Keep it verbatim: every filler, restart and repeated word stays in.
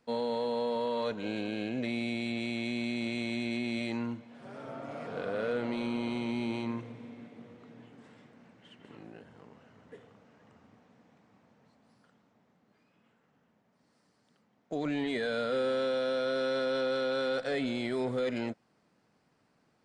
الضالين آمين. بسم الله الرحمن الرحيم. قل يا أيها